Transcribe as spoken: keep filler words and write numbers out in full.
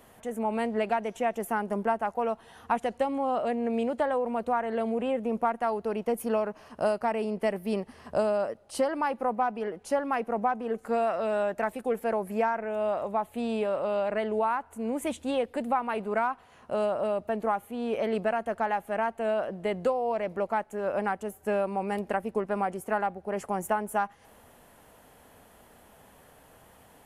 acest moment legat de ceea ce s-a întâmplat acolo. Așteptăm în minutele următoare lămuriri din partea autorităților uh, care intervin. Uh, cel mai probabil, cel mai probabil că uh, traficul feroviar uh, va fi uh, reluat. Nu se știe cât va mai dura uh, uh, pentru a fi eliberată calea ferată. De două ore blocat uh, în acest moment traficul pe magistrala București-Constanța.